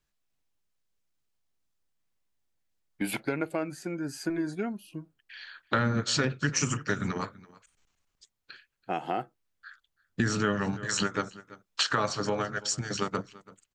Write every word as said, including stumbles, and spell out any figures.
Yüzüklerin Efendisi'nin dizisini izliyor musun? Ee, şey, Güç Yüzüklerini var. Aha. İzliyorum, izledim. Çıkan sezonların hepsini izledim.